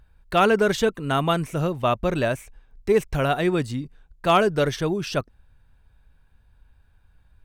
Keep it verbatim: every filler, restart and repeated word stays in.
कालदर्शक नामांसह वापरल्यास ते स्थळाऐवजी काळ दर्शवू शक